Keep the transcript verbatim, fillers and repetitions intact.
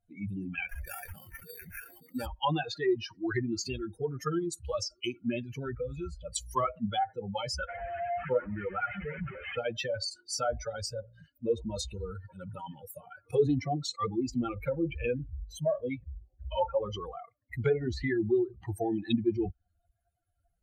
the evenly matched guys on stage. Now, on that stage, we're hitting the standard quarter turns plus eight mandatory poses. That's front and back double bicep, front and rear lateral, side chest, side tricep, most muscular, and abdominal thigh. Posing trunks are the least amount of coverage, and smartly, all colors are allowed. Competitors here will perform an individual